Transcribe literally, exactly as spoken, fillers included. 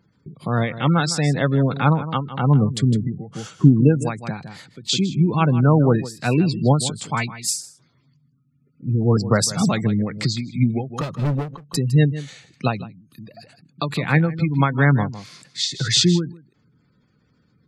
All right, I'm not saying everyone. I don't. I'm, I don't know too many people who live like that. But you, you ought to know what it's at least once or twice. What his breast smelled like in the morning, because you, you woke up. You woke up to him like. Okay, I know people. My grandma, she, she would.